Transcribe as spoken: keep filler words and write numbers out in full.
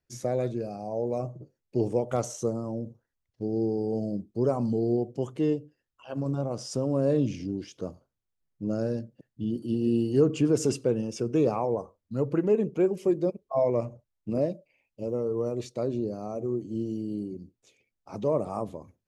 sala de aula, por vocação, por, por amor, porque a remuneração é injusta, né? E, e eu tive essa experiência, eu dei aula. Meu primeiro emprego foi dando aula, né? Era, eu era estagiário e adorava.